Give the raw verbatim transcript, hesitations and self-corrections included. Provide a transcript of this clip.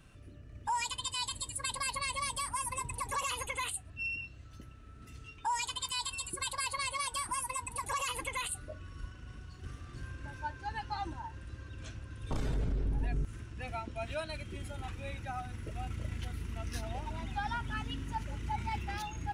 ना कि तीन सौ नब्बे तीन सौ नब्बे हो।